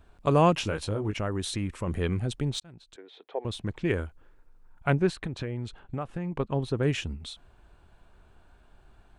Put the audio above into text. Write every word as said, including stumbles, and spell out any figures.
A large letter which I received from him has been sent to Sir Thomas Maclear, and this contains nothing but observations.